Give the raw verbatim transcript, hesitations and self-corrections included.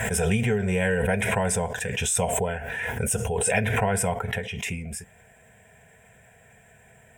as a leader in the area of enterprise architecture software and supports enterprise architecture teams